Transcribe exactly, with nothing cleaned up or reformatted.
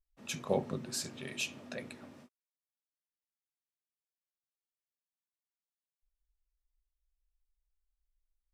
to cope with the situation. Thank you.